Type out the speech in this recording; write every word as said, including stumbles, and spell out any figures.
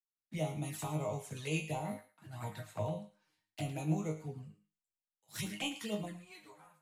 ja, mijn vader overleed daar aan een hartaanval. En mijn moeder kon op geen enkele manier door haar